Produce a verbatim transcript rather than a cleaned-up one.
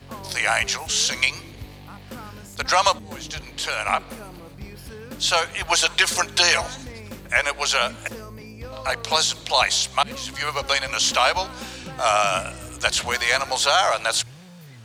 the Angels singing. The drummer boys didn't turn up, so it was a different deal, and it was a a pleasant place. Mates, have you ever been in a stable? Uh, that's where the animals are, and that's